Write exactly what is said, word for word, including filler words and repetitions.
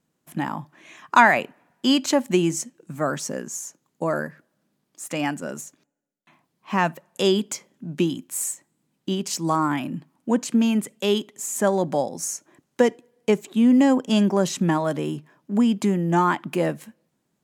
now. All right, each of these verses or stanzas have eight beats each line, which means eight syllables. But if you know English melody, we do not give